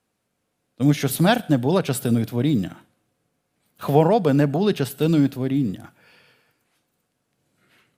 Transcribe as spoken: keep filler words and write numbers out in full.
Тому що смерть не була частиною творіння. Хвороби не були частиною творіння.